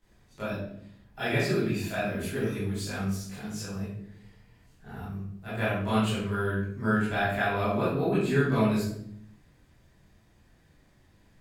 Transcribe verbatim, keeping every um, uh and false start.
but I guess it would be feathers, really, which sounds kind of silly. Um, I've got a bunch of merge, merge back catalog. What what would your bonus